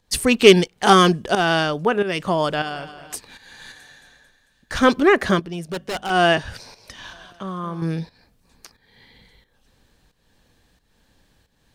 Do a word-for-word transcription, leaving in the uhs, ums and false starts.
freaking um uh what are they called uh com- not companies but the uh um